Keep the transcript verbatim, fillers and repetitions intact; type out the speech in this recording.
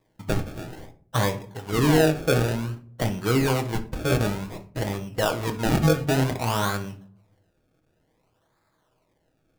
I'd reaffirm and reaffirm and uh, remember them on